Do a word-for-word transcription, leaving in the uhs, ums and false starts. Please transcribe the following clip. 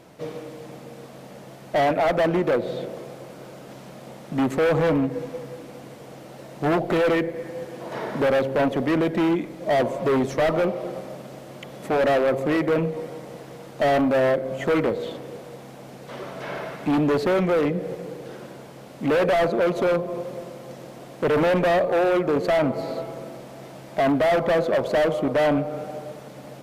and other leaders before him who carried the responsibility of the struggle for our freedom on their shoulders. In the same way, let us also remember all the sons and daughters of South Sudan